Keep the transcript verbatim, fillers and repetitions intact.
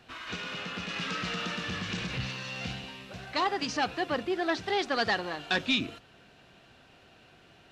Cada dissabte a partir de les tres de la tarda. Aquí,